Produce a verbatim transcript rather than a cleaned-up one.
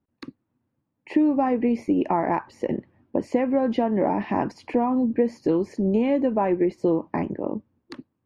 True vibrissae are absent, but several genera have strong bristles near the vibrissae angle.